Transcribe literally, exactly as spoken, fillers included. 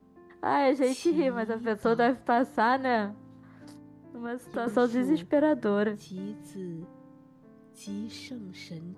Ai, a gente ri, mas a pessoa deve passar, né? Numa situação desesperadora.